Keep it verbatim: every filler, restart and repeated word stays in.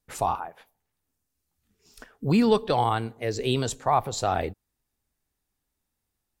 five. We looked on as Amos prophesied